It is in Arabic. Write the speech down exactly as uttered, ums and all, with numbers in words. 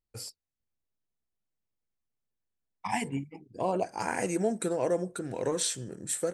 بس عادي. اه لا عادي، ممكن اقرا ممكن ما اقراش، م- مش فارقه.